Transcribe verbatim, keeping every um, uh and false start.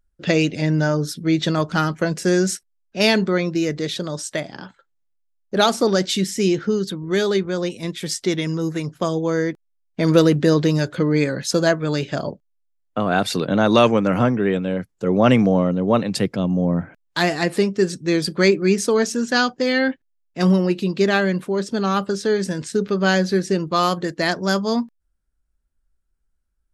participate in those regional conferences and bring the additional staff. It also lets you see who's really, really interested in moving forward and really building a career. So that really helped. Oh, absolutely. And I love when they're hungry and they're they're wanting more and they're wanting to take on more. I, I think there's, there's great resources out there. And when we can get our enforcement officers and supervisors involved at that level,